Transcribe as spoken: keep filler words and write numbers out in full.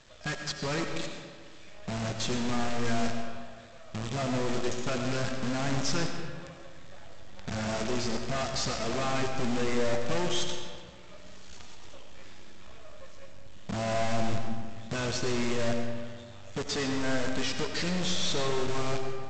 X brake, uh, to my uh, Land Rover Defender ninety. Uh, these are the parts that arrived in the uh, post. Um, there's the uh, fitting uh, destructions. So. Uh,